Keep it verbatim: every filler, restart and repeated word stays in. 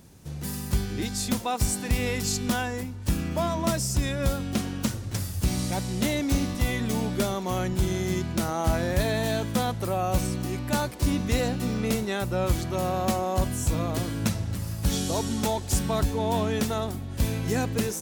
Лечу по встречной полосе, как мне метель угомонить на этот раз, и как тебе меня дождаться, чтоб мог спокойно я присмотреться